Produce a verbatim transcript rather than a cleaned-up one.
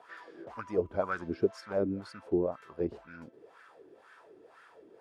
und die auch teilweise geschützt werden müssen vor rechten